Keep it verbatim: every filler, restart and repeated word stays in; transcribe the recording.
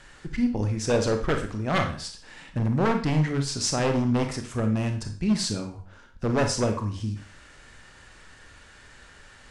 The people, he says, are perfectly honest, and the more dangerous society makes it for a man to be so, the less likely he